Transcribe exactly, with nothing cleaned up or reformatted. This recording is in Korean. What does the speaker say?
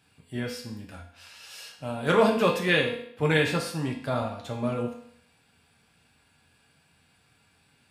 이었습니다. 아, 여러분 한 주 어떻게 보내셨습니까? 정말